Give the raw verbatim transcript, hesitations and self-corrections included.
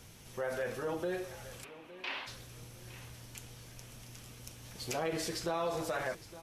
Grab that drill bit. It's ninety-six dollars since I have